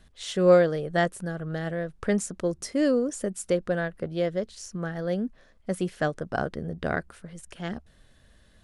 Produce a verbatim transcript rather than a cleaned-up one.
"Surely that's not a matter of principle, too," said Stepan Arkadyevitch, smiling, as he felt about in the dark for his cap.